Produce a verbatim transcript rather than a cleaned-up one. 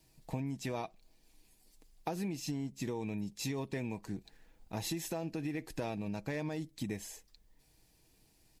こんにちは。安住紳一郎の日曜天国、アシスタントディレクターの中山一輝です。